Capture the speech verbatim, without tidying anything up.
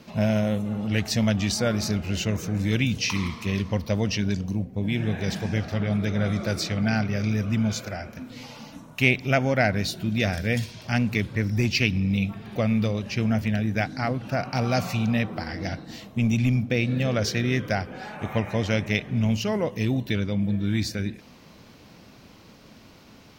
Uh, lezione magistralis del professor Fulvio Ricci, che è il portavoce del gruppo Virgo che ha scoperto le onde gravitazionali, le ha dimostrate, che lavorare e studiare anche per decenni, quando c'è una finalità alta, alla fine paga. Quindi l'impegno, la serietà è qualcosa che non solo è utile da un punto di vista di